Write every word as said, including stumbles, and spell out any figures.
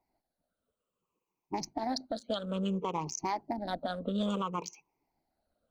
Estava especialment interessat en la teoria de la versió.